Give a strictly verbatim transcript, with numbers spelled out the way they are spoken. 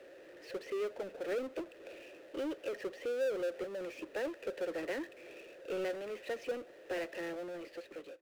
subsidio concurrente y el subsidio de lote municipal que otorgará la administración para cada uno de estos proyectos.